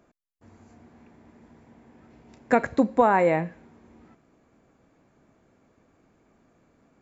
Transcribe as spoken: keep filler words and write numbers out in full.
как тупая